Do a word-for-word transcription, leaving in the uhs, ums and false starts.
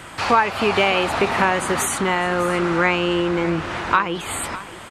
quite a few days because of snow and rain and ice.